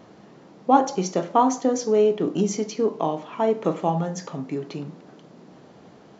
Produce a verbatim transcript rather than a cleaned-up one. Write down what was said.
What IS The fastest Way to Institute of High Performance Computing